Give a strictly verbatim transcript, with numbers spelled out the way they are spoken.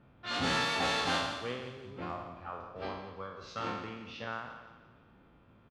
Way out in California where the sunbeams shine,